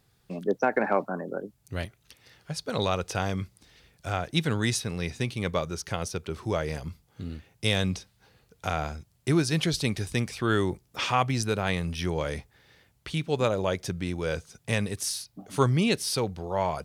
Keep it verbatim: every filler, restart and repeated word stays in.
And it's not going to help anybody. Right. I spent a lot of time, uh, even recently, thinking about this concept of who I am. Mm. And uh, it was interesting to think through hobbies that I enjoy, people that I like to be with. And it's, for me, it's so broad.